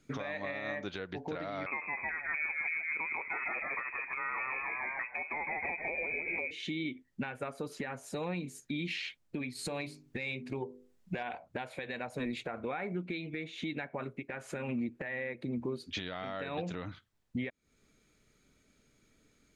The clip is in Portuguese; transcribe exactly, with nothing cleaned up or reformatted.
reclamando é, de arbitragem. Nas associações e instituições dentro da, das federações estaduais do que investir na qualificação de técnicos, de árbitro. Então, de...